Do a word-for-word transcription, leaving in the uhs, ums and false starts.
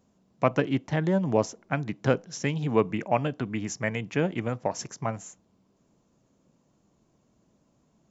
But the Italian was undeterred, saying he would be honored to be his manager even for six months.